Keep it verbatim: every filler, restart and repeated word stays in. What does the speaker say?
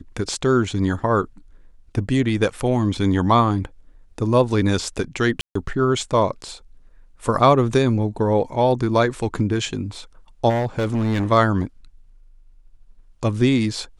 that stirs in your heart, the beauty that forms in your mind, the loveliness that drapes your purest thoughts. For out of them will grow all delightful conditions, all heavenly environment. Of these,